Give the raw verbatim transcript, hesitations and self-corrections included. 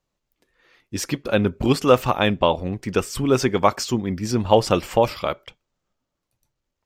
Es gibt eine Brüsseler Vereinbarung, die das zulässige Wachstum in diesem Haushalt vorschreibt.